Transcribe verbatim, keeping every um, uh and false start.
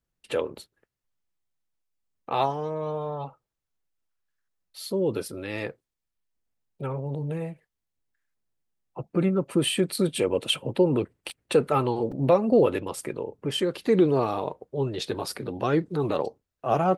来ちゃうんです。ああ、そうですね。なるほどね。アプリのプッシュ通知は私ほとんど切っちゃった、あの、番号は出ますけど、プッシュが来てるのはオンにしてますけど、バイ、なんだろう。アラー